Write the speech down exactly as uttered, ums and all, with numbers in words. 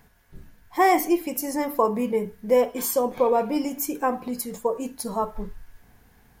Hence, if it isn't forbidden, there is some probability amplitude for it to happen.